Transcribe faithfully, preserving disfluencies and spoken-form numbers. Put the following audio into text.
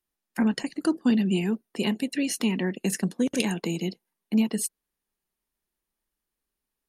From a technical point of view, the M P three standard is completely outdated, and yet is